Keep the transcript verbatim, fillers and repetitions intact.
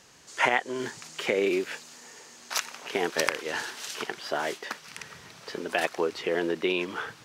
Patton Cave camp area, campsite. It's in the backwoods here in the Deem.